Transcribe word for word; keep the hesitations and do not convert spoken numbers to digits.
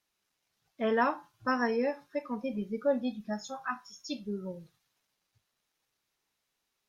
Elle a, par ailleurs, fréquenté des écoles d'éducation artistique de Londres.